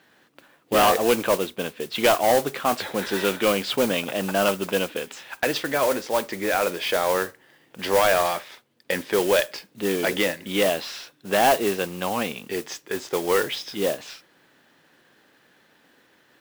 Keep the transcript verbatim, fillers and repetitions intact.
Well, I wouldn't call those benefits. You got all the consequences of going swimming and none of the benefits. I just forgot what it's like to get out of the shower, dry off, and feel wet. Dude. Again. Yes. That is annoying. It's it's the worst. Yes.